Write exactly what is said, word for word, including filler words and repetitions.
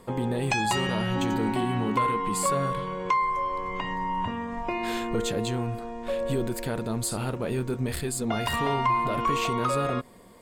Bine iruzora ҷудогии модару писар очаҷон ёдат кардам саҳар ба ёдат мехезам ай хоб дар пеши назарам